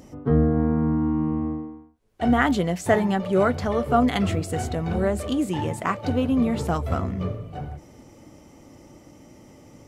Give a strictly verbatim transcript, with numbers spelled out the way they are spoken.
Imagine if setting up your telephone entry system were as easy as activating your cell phone.